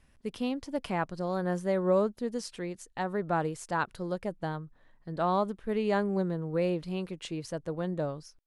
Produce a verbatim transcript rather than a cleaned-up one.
They came to the capital, and as they rode through the streets, everybody stopped to look at them, and all the pretty young women waved handkerchiefs at the windows.